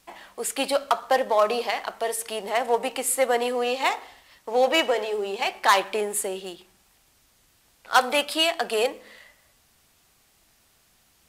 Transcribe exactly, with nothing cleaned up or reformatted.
उसकी जो upper body है, अपर स्किन है, वो भी किससे बनी हुई है? वो भी बनी हुई है काइटिन से ही। अब देखिए अगेन,